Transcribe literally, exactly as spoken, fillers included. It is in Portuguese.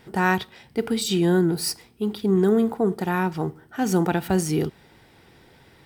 depois de anos em que não encontravam razão para fazê-lo.